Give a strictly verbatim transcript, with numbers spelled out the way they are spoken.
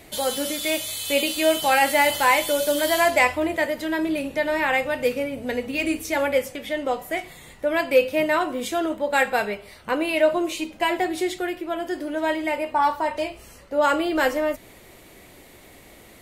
পদ্ধতিতে পেডিকিওর করা যায় পায়। তো তোমরা যারা দেখোনি তাদের জন্য আমি লিঙ্কটা নয় আর একবার দেখে মানে দিয়ে দিচ্ছি আমার ডেসক্রিপশন বক্সে, তোমরা দেখে নাও, ভীষণ উপকার পাবে। আমি এরকম শীতকালটা বিশেষ করে কি বলতো ধুলোবালি লাগে, পা ফাটে, তো আমি মাঝে মাঝে